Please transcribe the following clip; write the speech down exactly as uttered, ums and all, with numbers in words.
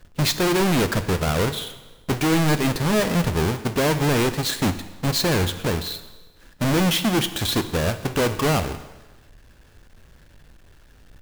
He stayed only a couple of hours, but during that entire interval the dog lay at his feet in Sarah's place, and when she wished to sit there, the dog growled.